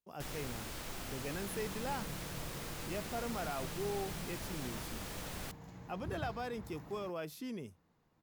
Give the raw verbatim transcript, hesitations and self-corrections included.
a kaina. Daga nan sai dila ya farma rago ya cinye shi. Abin da labarin ke koyarwa shine